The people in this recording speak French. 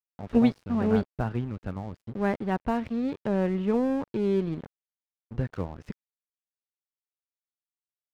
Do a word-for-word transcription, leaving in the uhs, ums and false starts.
En France, oui, il y en oui. a à Paris notamment aussi. Ouais, il y a Paris, euh, Lyon et Lille. D'accord. C'est